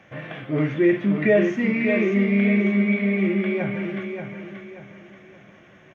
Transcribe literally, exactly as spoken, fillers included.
Je vais tout casser.